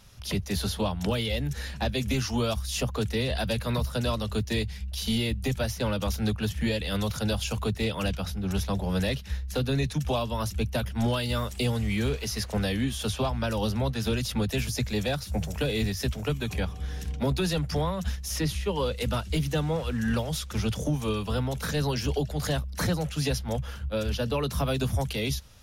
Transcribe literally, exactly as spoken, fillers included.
qui était ce soir moyenne, avec des joueurs surcotés, avec un entraîneur d'un côté qui est dépassé en la personne de Klaus Puel et un entraîneur surcoté en la personne de Jocelyn Gourvenec. Ça donnait tout pour avoir un spectacle moyen et ennuyeux, et c'est ce qu'on a eu ce soir, malheureusement. Désolé Timothée, je sais que les Verts sont ton club et c'est ton club de cœur. Mon deuxième point, c'est sur eh ben évidemment Lens, que je trouve vraiment très, au contraire très enthousiasmant. Euh, j'adore le travail de Franck Haise.